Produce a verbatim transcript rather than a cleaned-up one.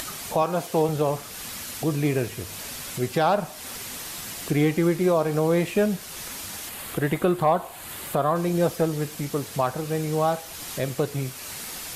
cornerstones of good leadership, which are creativity or innovation, critical thought, surrounding yourself with people smarter than you are, empathy,